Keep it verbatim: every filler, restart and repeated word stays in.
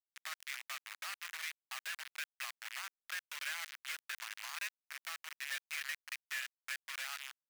Activitatea dadului avem un preț plafonat, prețul real este mai mare, în cazul energiei electrice prețul real